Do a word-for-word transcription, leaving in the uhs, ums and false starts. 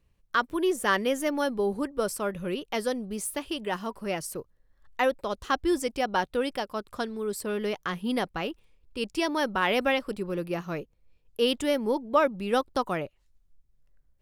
আপুনি জানে যে মই বহুত বছৰ ধৰি এজন বিশ্বাসী গ্ৰাহক হৈ আছো আৰু তথাপিও যেতিয়া বাতৰি কাকতখন মোৰ ওচৰলৈ আহি নাপায় তেতিয়া মই বাৰে বাৰে সুধিবলগীয়া হয়। এইটোৱে মোক বৰ বিৰক্ত কৰে।